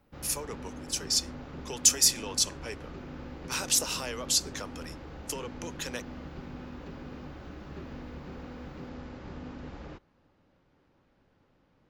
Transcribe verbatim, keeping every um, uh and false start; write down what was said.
photo book with Tracy, called Tracy Lords on Paper. Perhaps the higher-ups of the company thought a book connect...